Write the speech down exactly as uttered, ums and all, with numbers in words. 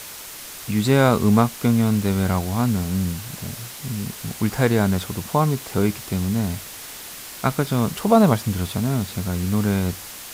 유재하 음악경연대회라고 하는 네, 울타리 안에 저도 포함이 되어 있기 때문에 아까 저 초반에 말씀드렸잖아요. 제가 이 노래